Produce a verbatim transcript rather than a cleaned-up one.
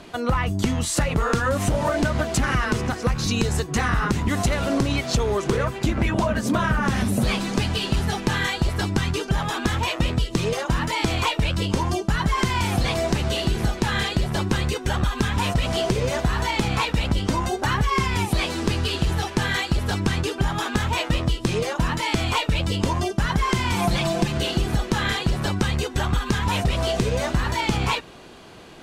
Unlike you, save her for another time. It's not like she is a dime. You're telling me it's yours. Well, give me what is mine. Slick Ricky, you so fine, you so fine, you blow my mind. Hey Ricky, yeah, Bobby. Hey Ricky, ooh, Bobby. Slick Ricky, you so fine, you so fine, you blow my mind. Hey Ricky, yeah, Bobby. Hey Ricky, ooh, Bobby. Slick Ricky, you so fine, you so fine, you blow my mind. Hey Ricky, yeah, Bobby. Hey Ricky, ooh, Bobby. Slick Ricky, you so fine, you so fine, you blow my mind. Hey Ricky, yeah, Bobby.